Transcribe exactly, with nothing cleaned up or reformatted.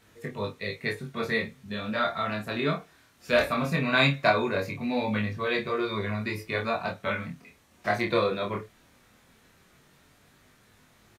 que estos poseen, ¿de dónde habrán salido? O sea, estamos en una dictadura, así como Venezuela y todos los gobiernos de izquierda actualmente. Casi todos, ¿no? Porque